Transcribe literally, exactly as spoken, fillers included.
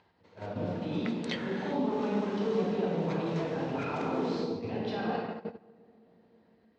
Jadi, hukum bermain kecil tapi yang memainkan tanpa harus dengan cara